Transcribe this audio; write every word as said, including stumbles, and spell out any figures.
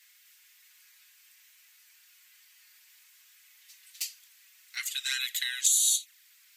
After that occurs